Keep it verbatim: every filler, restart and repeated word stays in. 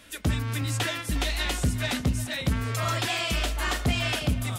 You pink when your skirts and your ass is fat and say, oh yeah, papi.